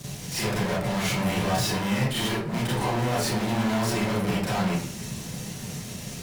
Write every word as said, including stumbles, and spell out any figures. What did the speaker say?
Cieľ teda po našom vyhlásenie, čiže my tú komuláciu vidíme naozaj iba v Británii.